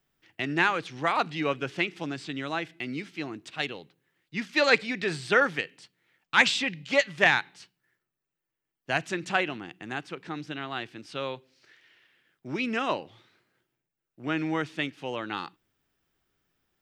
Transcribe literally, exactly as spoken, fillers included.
And now it's robbed you of the thankfulness in your life, and you feel entitled. You feel like you deserve it. I should get that. That's entitlement, and that's what comes in our life. And so we know when we're thankful or not.